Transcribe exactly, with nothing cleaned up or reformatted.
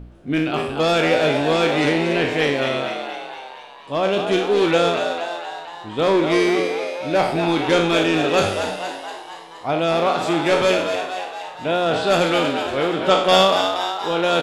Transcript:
من أخبار أزواجهن شيئا. قالت الأولى: زوجي لحم جمل غث على رأس جبل لا سهل ويرتقى ولا